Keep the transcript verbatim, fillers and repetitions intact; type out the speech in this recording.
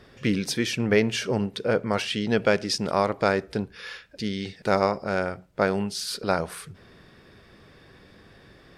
Spiel zwischen Mensch und äh, Maschine bei diesen Arbeiten, die da äh, bei uns laufen.